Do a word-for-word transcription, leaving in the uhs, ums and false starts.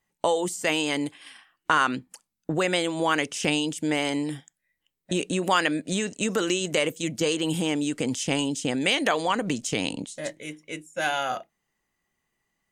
oh, saying um, women want to change men. You, you want to you you believe that if you're dating him, you can change him. Men don't want to be changed. It's it's uh